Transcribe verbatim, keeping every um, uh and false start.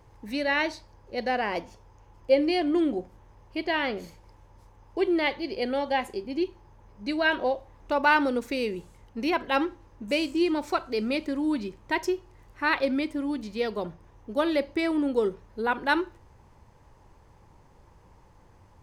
virage e daraji e nder nungu hitande ujunnaje ɗiɗi e nogas e ɗiɗi diwan o toɓama no fewi ndiyam ɗam beydima foɗɗe métre uji tati ha e métre uji jeegom golle pewnugol lamɗam